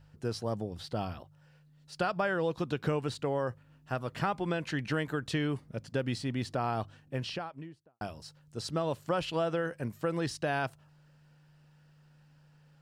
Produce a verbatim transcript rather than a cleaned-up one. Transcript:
this level of style. Stop by your local Tecova store, have a complimentary drink or two, that's W C B style, and shop new styles. The smell of fresh leather and friendly staff